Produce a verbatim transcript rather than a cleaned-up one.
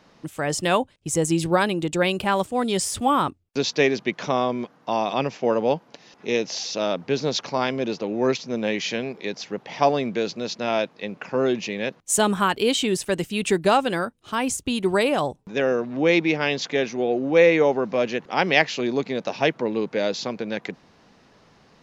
In Fresno, he says he's running to drain California's swamp. This state has become uh, unaffordable. Its uh, business climate is the worst in the nation. It's repelling business, not encouraging it. Some hot issues for the future governor, high-speed rail. They're way behind schedule, way over budget. I'm actually looking at the Hyperloop as something that could